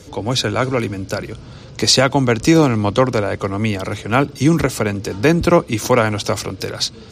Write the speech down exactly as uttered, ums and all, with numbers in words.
como es el agroalimentario, que se ha convertido en el motor de la economía regional y un referente dentro y fuera de nuestras fronteras.